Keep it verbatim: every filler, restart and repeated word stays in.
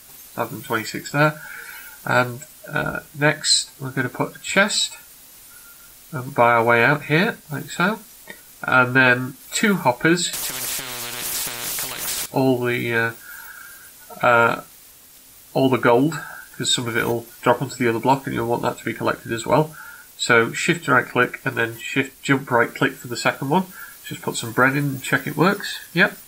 eleven twenty-six there. And uh, next we're going to put the chest by our way out here, like so. And then two hoppers to ensure that it uh, collects all the uh, uh, all the gold, because some of it will drop onto the other block and you'll want that to be collected as well. So shift right click and then shift jump right click for the second one. Just put some bread in and check it works. Yep,